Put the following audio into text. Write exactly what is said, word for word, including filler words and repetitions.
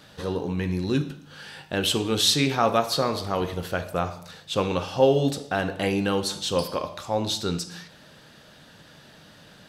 A little mini loop. Um, so we're going to see how that sounds and how we can affect that. So I'm going to hold an A note, so I've got a constant.